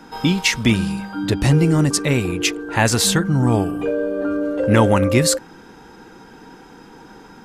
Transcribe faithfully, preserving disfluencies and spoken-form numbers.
Each bee, depending on its age, has a certain role. No one gives